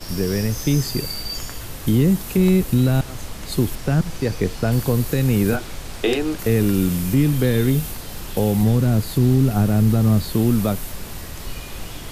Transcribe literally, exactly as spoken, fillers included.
de beneficio. Y es que las sustancias que están contenidas en el bilberry o mora azul, arándano azul,